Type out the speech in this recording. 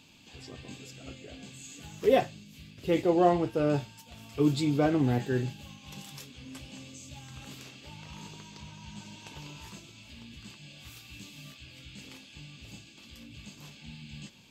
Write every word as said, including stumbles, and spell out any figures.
on this card, yeah. But yeah, can't go wrong with the O G Venom record.